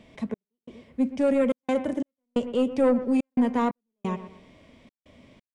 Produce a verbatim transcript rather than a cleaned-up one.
വിക്ടോറിയയുടെ ചരിത്രത്തിലെ ഏറ്റവും ഉയർന്ന താപനിലയാണ്.